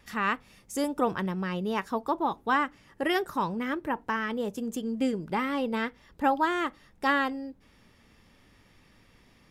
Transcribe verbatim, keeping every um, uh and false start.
ค่ะซึ่งกรมอนามัยเนี่ยเขาก็บอกว่าเรื่องของน้ำประปาเนี่ยจริงๆดื่มได้นะเพราะว่าการ